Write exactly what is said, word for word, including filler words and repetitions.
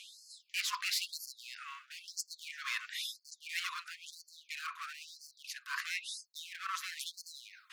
Eso que sí, bien, y yo cuando el porcentaje, todos los días.